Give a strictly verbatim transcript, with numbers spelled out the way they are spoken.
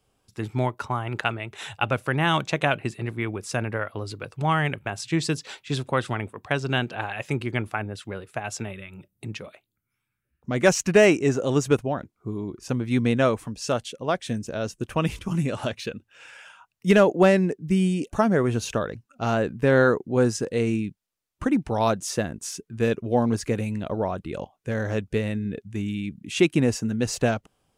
There's more Klein coming. Uh, but for now, check out his interview with Senator Elizabeth Warren of Massachusetts. She's, of course, running for president. Uh, I think you're going to find this really fascinating. Enjoy. My guest today is Elizabeth Warren, who some of you may know from such elections as the twenty twenty election. You know, when the primary was just starting, uh, there was a pretty broad sense that Warren was getting a raw deal. There had been the shakiness and the misstep